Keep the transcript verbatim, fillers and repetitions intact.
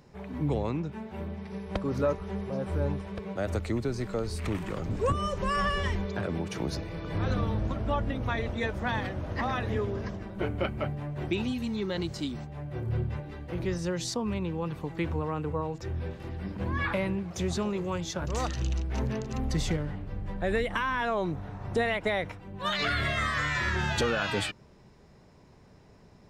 Gond? Good luck, my friend. Mert aki utazik, az tudjon elbúcsúzni. Hello, good morning, my dear friend. How are you? Believe in humanity. Because there's so many wonderful people around the world, and there's only one shot to share. Ez egy álom, gyerekek! Csodálatos.